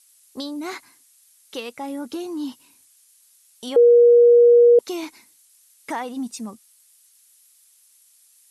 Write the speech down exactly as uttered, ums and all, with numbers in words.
みんな警戒を厳に。よっけ帰り道も